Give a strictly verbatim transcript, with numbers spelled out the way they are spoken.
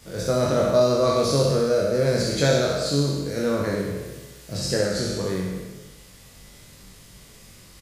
están atrapados bajo su autoridad, deben escuchar su, el Evangelio. Así que gracias por ello.